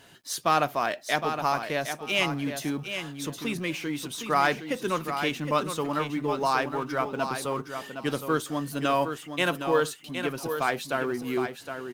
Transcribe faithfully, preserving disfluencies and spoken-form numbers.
Spotify, Spotify Apple Podcasts, Apple and, Podcasts YouTube. and YouTube. So please make sure you subscribe, sure you hit the subscribe, notification button the notification so whenever we go live so or drop an episode, live, drop an episode, you're the first ones to know. And of course, can you give us a five-star review?